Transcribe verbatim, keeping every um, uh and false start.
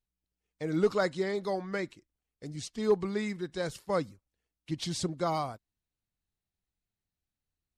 and it look like you ain't going to make it, and you still believe that that's for you, get you some God.